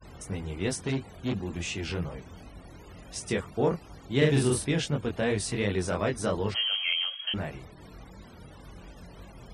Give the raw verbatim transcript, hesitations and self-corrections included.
с невестой и будущей женой. С тех пор я безуспешно пытаюсь реализовать заложенный сценарий.